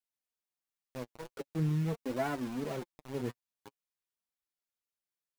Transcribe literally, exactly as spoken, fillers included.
Es un niño que va a vivir al lado de su abuela.